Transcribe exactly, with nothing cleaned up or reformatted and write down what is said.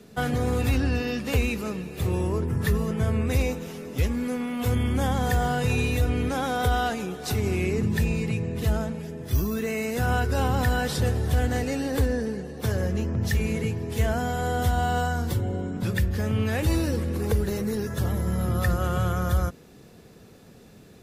ദുഃഖങ്ങളിൽ കൂടെ നിൽക്കാം.